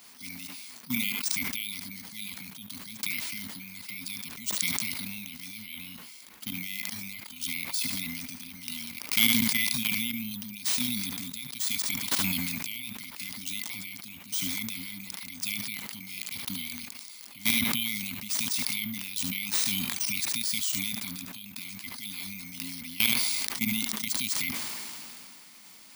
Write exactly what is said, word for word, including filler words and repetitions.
Quindi una istantanea come quella con tutto quel traffico, con una carreggiata più stretta che non la vedevamo, per me è una cosa sicuramente delle migliori. Credo che la rimodulazione del progetto sia stata fondamentale, perché così ha dato la possibilità di avere una carreggiata come attuale. Avere poi una pista ciclabile a sbalzo sulla stessa soletta del ponte, anche quella è una miglioria, quindi questo è stato